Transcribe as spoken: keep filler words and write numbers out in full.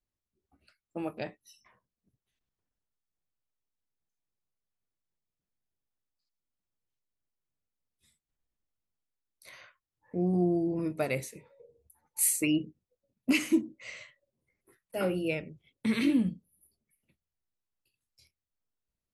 Como que, uh, me parece. Sí, está bien.